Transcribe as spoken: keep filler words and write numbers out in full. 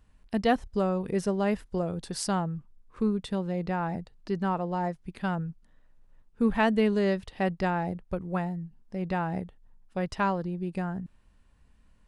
A death blow is a life blow to some, who till they died did not alive become, who had they lived had died, but when they died, vitality begun.